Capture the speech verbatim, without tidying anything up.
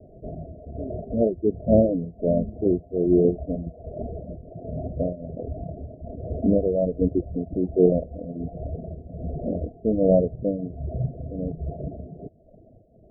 I had a good time with uh, three, four years, and uh, met a lot of interesting people, and uh, seen a lot of things, you know.